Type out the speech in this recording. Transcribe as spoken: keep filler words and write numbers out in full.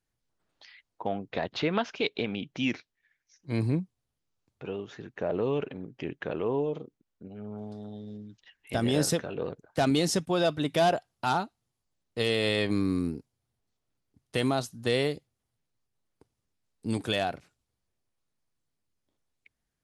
Con caché más que emitir. Ujú. Producir calor, emitir calor, mm, También generar se, calor. también se puede aplicar a em, temas de nuclear.